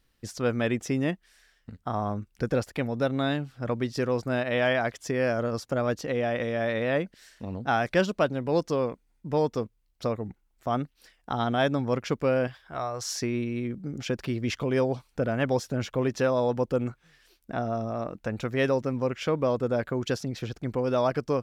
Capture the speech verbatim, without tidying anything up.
v medicíne. A to je teraz také moderné, robiť rôzne á í akcie a rozprávať á í, á í, á í. Ano. A každopádne bolo to, bolo to celkom fun. A na jednom workshope si všetkých vyškolil, teda nebol si ten školiteľ, alebo ten, ten čo viedol ten workshop, ale teda ako účastník si všetkým povedal, ako to